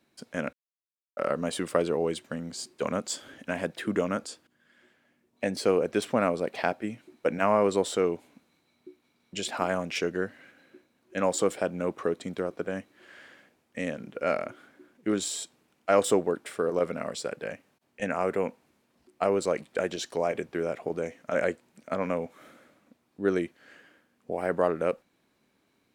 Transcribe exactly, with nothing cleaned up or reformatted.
and uh, my supervisor always brings donuts, and I had two donuts. And so at this point I was like happy, but now I was also just high on sugar, and also have had no protein throughout the day. And uh, it was, I also worked for eleven hours that day, and I don't, I was like, I just glided through that whole day. I, I, I don't know really why I brought it up,